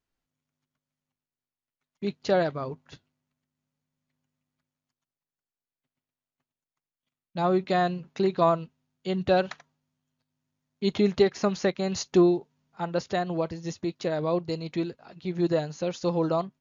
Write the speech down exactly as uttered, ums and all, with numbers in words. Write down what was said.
picture about. Now you can click on enter. It will take some seconds to understand what is this picture about, then it will give you the answer, so hold on.